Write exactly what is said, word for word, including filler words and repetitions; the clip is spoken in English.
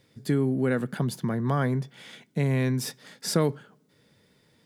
do whatever comes to my mind. And so